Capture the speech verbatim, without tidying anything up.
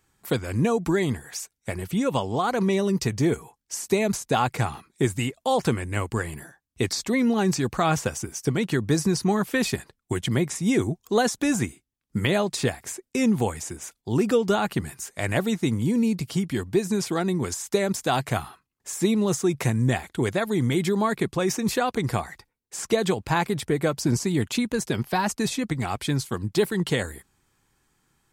for the no-brainers. And if you have a lot of mailing to do, Stamps dot com is the ultimate no-brainer. It streamlines your processes to make your business more efficient, which makes you less busy. Mail checks, invoices, legal documents, and everything you need to keep your business running with Stamps dot com. Seamlessly connect with every major marketplace and shopping cart. Schedule package pickups and see your cheapest and fastest shipping options from different carriers.